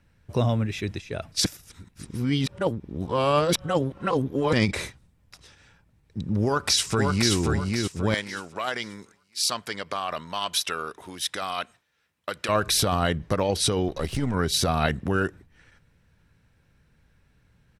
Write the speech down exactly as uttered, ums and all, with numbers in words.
Oklahoma to shoot the show. We no uh, no no think works for works you for you when you're writing something about a mobster who's got a dark side but also a humorous side where